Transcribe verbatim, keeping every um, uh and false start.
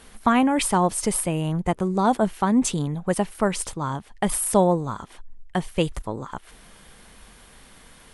confine ourselves to saying that the love of Fun Teen was a first love, a soul love, a faithful love.